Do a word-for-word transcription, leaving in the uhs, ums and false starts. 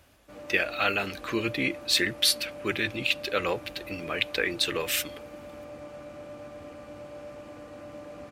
Der Alan Kurdi selbst wurde nicht erlaubt, in Malta einzulaufen.